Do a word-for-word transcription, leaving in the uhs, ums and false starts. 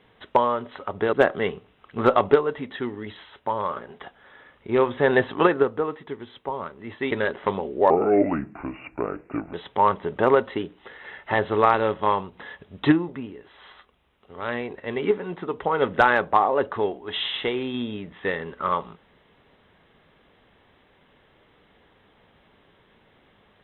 responsibility. What does that mean? The ability to respond. You know what I'm saying? It's really the ability to respond. You see that from a worldly perspective. Responsibility has a lot of um, dubious, right? And even to the point of diabolical shades and um,